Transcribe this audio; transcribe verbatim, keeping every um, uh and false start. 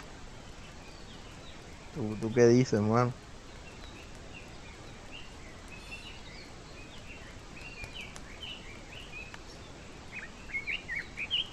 ¿Tú, tú qué dices, hermano?